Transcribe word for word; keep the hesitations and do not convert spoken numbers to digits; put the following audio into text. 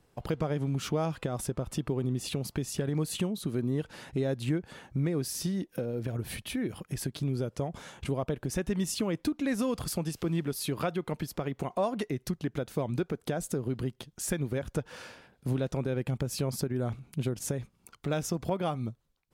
Préparez vos mouchoirs car c'est parti pour une émission spéciale émotion, souvenirs et adieu, mais aussi euh, vers le futur et ce qui nous attend. Je vous rappelle que cette émission et toutes les autres sont disponibles sur radio campus paris point org et toutes les plateformes de podcast, rubrique scène ouverte. Vous l'attendez avec impatience celui-là, je le sais. Place au programme.